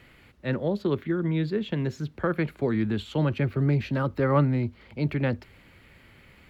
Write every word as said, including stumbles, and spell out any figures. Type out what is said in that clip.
And also, if you're a musician, this is perfect for you. There's so much information out there on the internet